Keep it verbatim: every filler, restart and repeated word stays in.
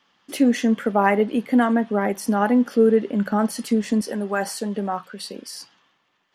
The Constitution provided economic rights not included in constitutions in the Western democracies.